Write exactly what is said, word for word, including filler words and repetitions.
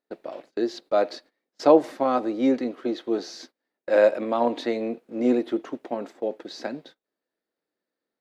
about this, but so far the yield increase was uh, amounting nearly to two point four percent.